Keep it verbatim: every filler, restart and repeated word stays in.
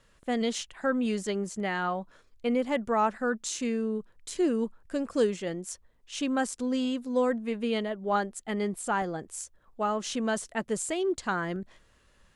finished her musings now, and it had brought her to two conclusions. She must leave Lord Vivian at once and in silence, while she must at the same time